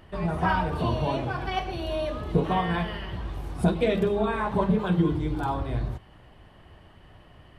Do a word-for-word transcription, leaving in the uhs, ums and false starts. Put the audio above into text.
ทางบ้านสองคนถูกต้องนะสังเกตดูว่าคนที่มันอยู่ทีมเราเนี่ย